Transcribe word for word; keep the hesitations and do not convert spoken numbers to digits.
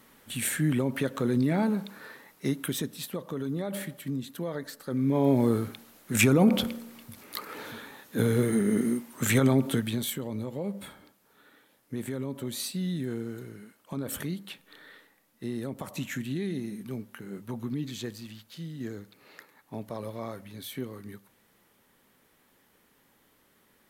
qui fut l'Empire colonial, et que cette histoire coloniale fut une histoire extrêmement euh, violente, euh, violente bien sûr en Europe, mais violente aussi euh, en Afrique, et en particulier, et donc euh, Bogumil Djadziviki euh, en parlera bien sûr mieux